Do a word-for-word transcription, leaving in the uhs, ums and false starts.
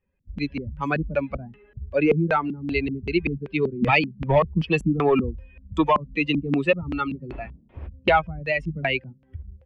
रीति है, हमारी परंपरा है, और यही राम नाम लेने में तेरी बेइज्जती हो रही है। भाई बहुत खुशनसीब है वो लोग, सुबह उठते जिनके मुंह से राम नाम निकलता है। क्या फायदा ऐसी पढ़ाई का,